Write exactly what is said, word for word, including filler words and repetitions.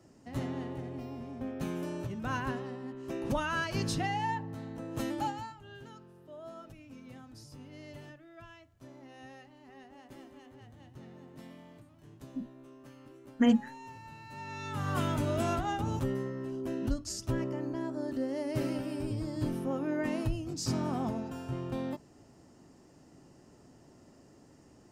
In my quiet chair, oh, look for me, I'm sitting right there. ไม่ Looks like another day for a rain song.